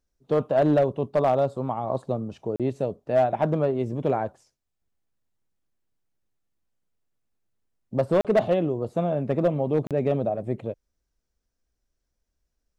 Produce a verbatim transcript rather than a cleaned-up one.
وتقعد تقلق وتقعد تطلع عليها سمعه اصلا مش كويسه وبتاع لحد ما يثبتوا العكس. بس هو كده حلو، بس انا انت كده الموضوع كده جامد على فكره.